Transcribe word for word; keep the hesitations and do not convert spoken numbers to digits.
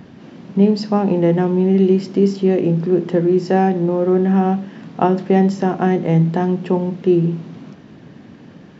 Names found in the nominees' list this year include Theresa Noronha, Alfian Sa'at and Tan Chong Tee.